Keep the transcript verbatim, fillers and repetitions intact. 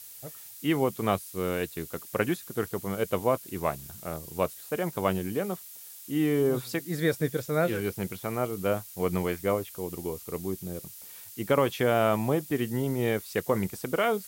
Так. И вот у нас эти, как продюсеры, которых я упомянул, это Влад и Ваня. Влад Слесаренко, Ваня Люленов. И все... Известные персонажи. Известные персонажи, да. У одного есть галочка, у другого скоро будет, наверное. И, короче, мы перед ними все комики собираются,